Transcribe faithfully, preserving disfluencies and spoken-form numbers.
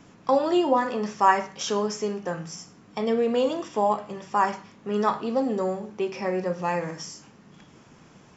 Only one in five show symptoms, and the remaining four in five may not even know they carry the virus.